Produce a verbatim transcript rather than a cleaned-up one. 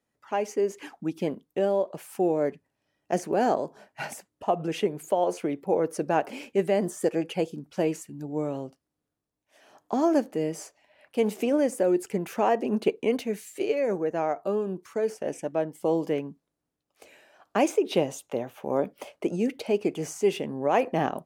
prices we can ill afford, as well as publishing false reports about events that are taking place in the world. All of this can feel as though it's contriving to interfere with our own process of unfolding. I suggest, therefore, that you take a decision right now